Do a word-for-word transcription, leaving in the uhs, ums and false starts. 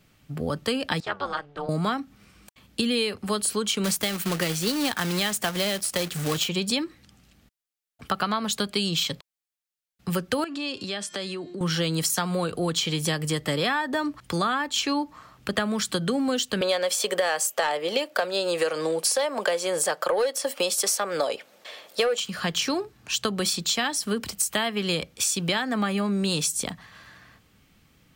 работы, а я была дома. Или вот случай, мы стоим в магазине, а меня оставляют стоять в очереди, пока мама что-то ищет. В итоге я стою уже не в самой очереди, а где-то рядом, плачу, потому что думаю, что меня навсегда оставили, ко мне не вернутся, магазин закроется вместе со мной. Я очень хочу, чтобы сейчас вы представили себя на моем месте.